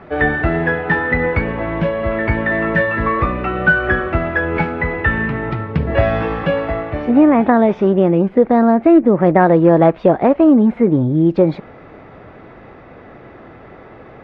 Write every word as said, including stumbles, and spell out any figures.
时间来到了十一点零四分了，再度回到了 You Live Show F M 零四点一正式。